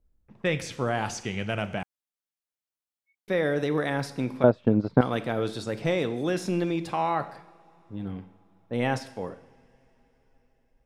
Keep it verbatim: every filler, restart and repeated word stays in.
Thanks for asking, and then I'm back. Fair, they were asking questions. It's not like I was just like, hey, listen to me talk. You know, they asked for it.